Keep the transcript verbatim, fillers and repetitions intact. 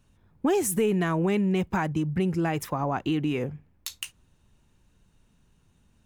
Wednesday na when NEPA dey bring light for our area.